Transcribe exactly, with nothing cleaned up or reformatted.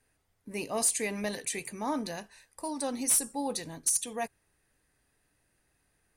The Austrian military commander called on his subordinates to recognize